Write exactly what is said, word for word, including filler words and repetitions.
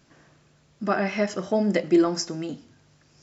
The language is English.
but I have a home that belongs to me